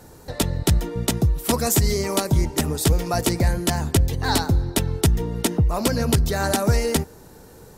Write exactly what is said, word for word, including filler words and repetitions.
Fokasi wagide musumba chiganda. Wamune muchala we.